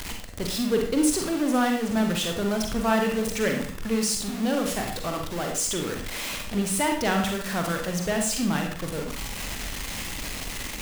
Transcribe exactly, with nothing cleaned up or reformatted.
That he would instantly resign his membership unless provided with drink produced no effect on a polite steward, and he sat down to recover as best he might the vote.